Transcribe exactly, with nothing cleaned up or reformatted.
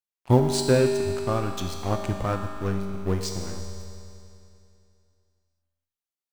Homesteads and cottages occupy the wasteland.